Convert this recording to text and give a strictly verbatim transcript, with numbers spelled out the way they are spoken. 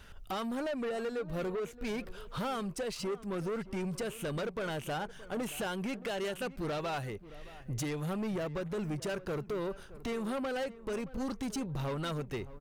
आम्हाला मिळालेले भरघोस पीक हा आमच्या शेतमजूर टीमच्या समर्पणाचा आणि सांघिक कार्याचा पुरावा आहे. जेव्हा मी याबद्दल विचार करतो तेव्हा मला एक परिपूर्तीची भावना होते.